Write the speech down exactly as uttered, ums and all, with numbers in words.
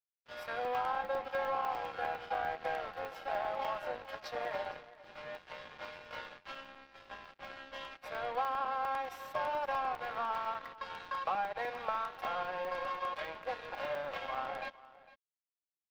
So I looked around and I noticed there wasn't a chair. So I sat on the rock, biding my time, thinking, hey, why?